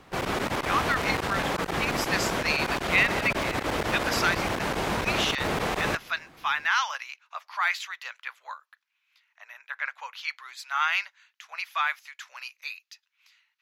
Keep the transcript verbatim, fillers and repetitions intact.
The author of Hebrews repeats this theme again and again, emphasizing the completion and the fin- finality of Christ's redemptive work. And then they're going to quote Hebrews nine, twenty-five through twenty-eight.